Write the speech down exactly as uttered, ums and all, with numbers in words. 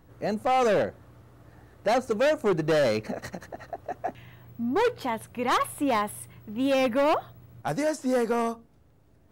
and Father. That's the verb for the day. Muchas gracias, Diego. Adiós, Diego.